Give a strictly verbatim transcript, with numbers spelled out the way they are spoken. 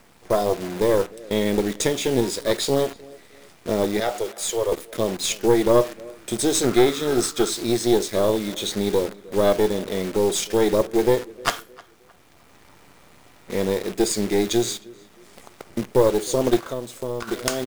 proud of them there. And the retention is excellent. Uh, you have to sort of come straight up. To disengage it is just easy as hell. You just need to grab it and, and go straight up with it. And it, it disengages. But if somebody comes from behind